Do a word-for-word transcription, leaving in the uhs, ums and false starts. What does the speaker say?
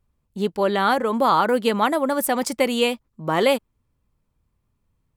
இப்போல்லாம் ரொம்ப ஆரோக்கியமான உணவு சமைச்சு தர்றியே, பலே.